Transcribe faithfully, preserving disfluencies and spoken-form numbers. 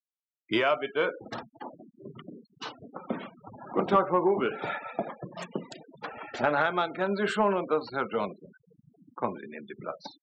Ja, bitte. Guten Tag, Frau Grubel. Herrn Heimann kennen Sie schon und das ist Herr Johnson. Kommen Sie, nehmen Sie Platz.